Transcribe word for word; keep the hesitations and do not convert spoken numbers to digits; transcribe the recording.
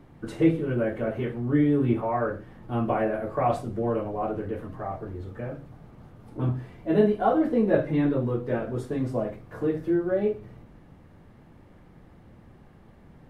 In particular, that got hit really hard um, by that across the board on a lot of their different properties, okay? Um, and then the other thing that Panda looked at was things like click-through rate